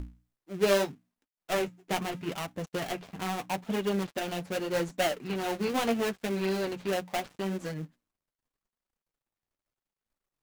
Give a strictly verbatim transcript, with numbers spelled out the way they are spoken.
will, or that might be opposite. I can, I'll, I'll put it in the show notes what it is, but, you know, we want to hear from you, and if you have questions and